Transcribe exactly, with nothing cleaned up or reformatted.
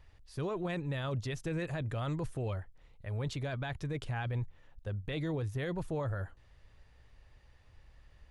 So it went now just as it had gone before, and when she got back to the cabin, the beggar was there before her.